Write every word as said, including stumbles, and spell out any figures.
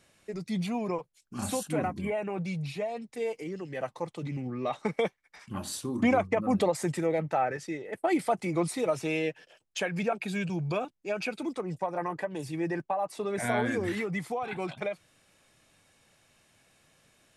E ti giuro, sotto era Assurdo, pieno di gente e io non mi ero accorto di nulla. Fino a assurdo, che appunto dai. l'ho sentito cantare, sì. E poi infatti considera se c'è il video anche su YouTube e a un certo punto mi inquadrano anche a me, si vede il palazzo dove stavo Eh, io e io di fuori col telefono.